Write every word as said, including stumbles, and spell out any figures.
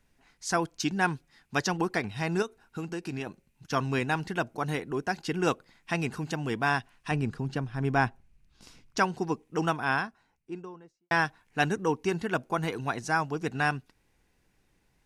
Sau chín năm và trong bối cảnh hai nước hướng tới kỷ niệm tròn mười năm thiết lập quan hệ đối tác chiến lược hai nghìn không trăm mười ba đến hai nghìn không trăm hai mươi ba. Trong khu vực Đông Nam Á, Indonesia là nước đầu tiên thiết lập quan hệ ngoại giao với Việt Nam.